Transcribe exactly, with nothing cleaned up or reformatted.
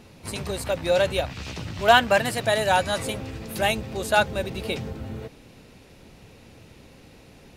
सिंह को इसका ब्यौरा दिया। उड़ान भरने से पहले राजनाथ सिंह फ्लाइंग पोशाक में भी दिखे।